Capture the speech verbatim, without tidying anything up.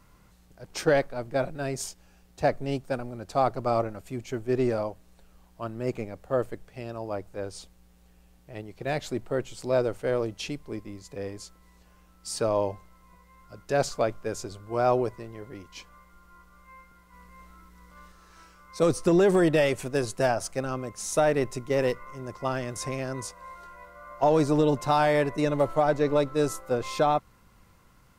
a trick. I've got a nice technique that I'm going to talk about in a future video on making a perfect panel like this. And you can actually purchase leather fairly cheaply these days. So a desk like this is well within your reach. So it's delivery day for this desk, and I'm excited to get it in the client's hands. Always a little tired at the end of a project like this. The shop